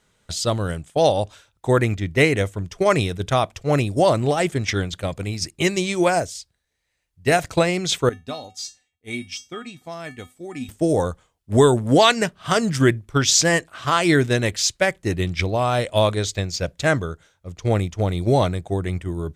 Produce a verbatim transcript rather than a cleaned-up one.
summer and fall, according to data from twenty of the top twenty-one life insurance companies in the U S Death claims for adults aged thirty-five to forty-four were one hundred percent higher than expected in July, August, and September of twenty twenty-one, according to a report